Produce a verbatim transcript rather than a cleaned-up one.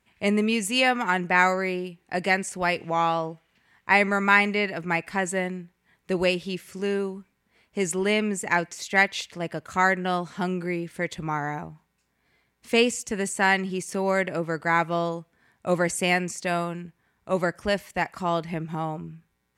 In the museum on Bowery, against white wall, I am reminded of my cousin, the way he flew, his limbs outstretched like a cardinal hungry for tomorrow. Face to the sun, he soared over gravel, over sandstone, over cliff that called him home.